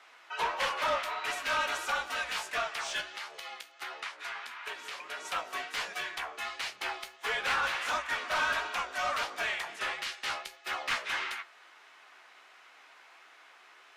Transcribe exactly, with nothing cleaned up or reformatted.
It's not a song for discussion. There's always something to do. We're not talking about a book or a painting.